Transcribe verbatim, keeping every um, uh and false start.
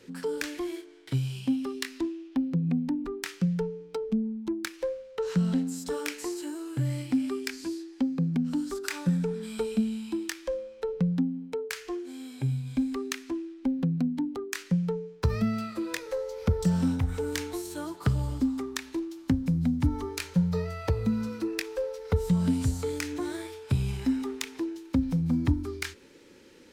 Could it be? Heart starts to race. Who's calling me? Dark room so cold. Voice in my ear.